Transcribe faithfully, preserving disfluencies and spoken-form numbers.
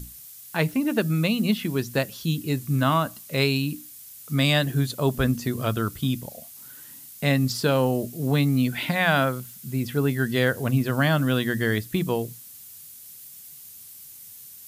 I think that the main issue is that he is not a man who's open to other people. And so when you have these really gregarious, when he's around really gregarious people,